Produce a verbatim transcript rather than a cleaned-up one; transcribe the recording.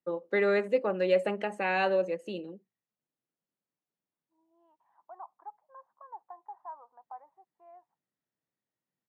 pero es de cuando ya están casados y así, ¿no? Sí, bueno, creo que no es cuando están casados, me parece que es